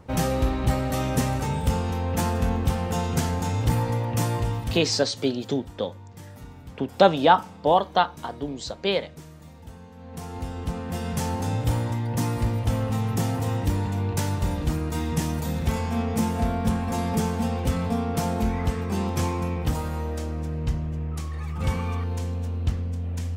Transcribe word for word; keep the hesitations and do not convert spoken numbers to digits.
Che essa spieghi tutto, tuttavia porta ad un sapere.